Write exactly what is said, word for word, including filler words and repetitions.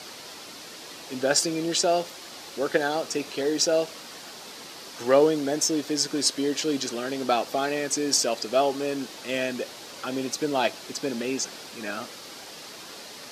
investing in yourself, working out, taking care of yourself, growing mentally, physically, spiritually, just learning about finances, self-development, and I mean, it's been like, it's been amazing, you know?